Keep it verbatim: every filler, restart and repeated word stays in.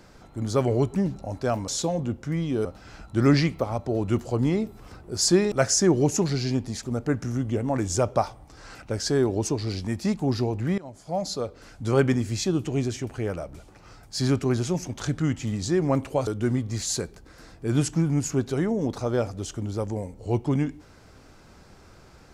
que nous avons retenu en termes sans depuis euh, de logique par rapport aux deux premiers, c'est l'accès aux ressources génétiques, ce qu'on appelle plus vulgairement les A P A. L'accès aux ressources génétiques, aujourd'hui, en France, devrait bénéficier d'autorisations préalables. Ces autorisations sont très peu utilisées, moins de trois en deux mille dix-sept. Et de ce que nous souhaiterions, au travers de ce que nous avons reconnu,